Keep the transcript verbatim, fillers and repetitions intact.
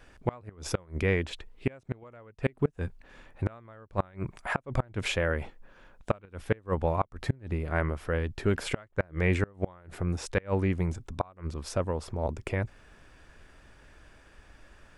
While he was so engaged, he asked me what I would take with it, and on my replying, half a pint of sherry, thought it a favorable opportunity, I am afraid, to extract that measure of wine from the stale leavings at the bottoms of several small decanters.